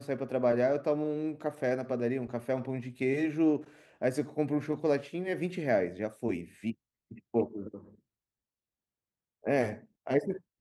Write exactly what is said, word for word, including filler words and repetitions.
sair para trabalhar, eu tomo um café na padaria, um café, um pão de queijo, aí você compra um chocolatinho, é vinte reais, já foi, vinte e pouco. É, aí você